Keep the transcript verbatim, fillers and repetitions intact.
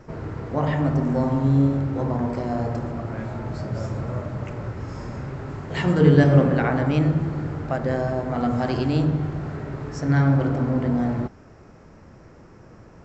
warahmatullahi wabarakatuh. Alhamdulillahirabbil alamin. Pada malam hari ini senang bertemu dengan